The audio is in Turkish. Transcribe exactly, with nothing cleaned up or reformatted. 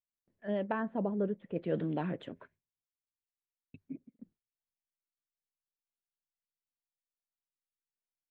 Ee, ben sabahları tüketiyordum daha çok.